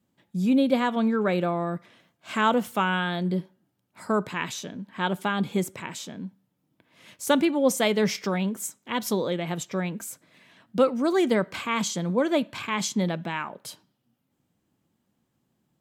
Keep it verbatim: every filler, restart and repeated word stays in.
You need to have on your radar how to find her passion, how to find his passion. Some people will say their strengths. Absolutely, they have strengths. But really their passion, what are they passionate about?